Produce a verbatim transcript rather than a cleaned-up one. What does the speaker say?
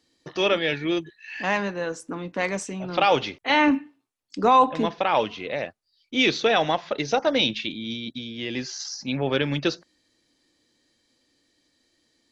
Doutora, me ajuda. Ai, meu Deus, não me pega assim. Não. Fraude. É, golpe. É uma fraude, é. Isso, é uma... Exatamente. E, e eles envolveram muitas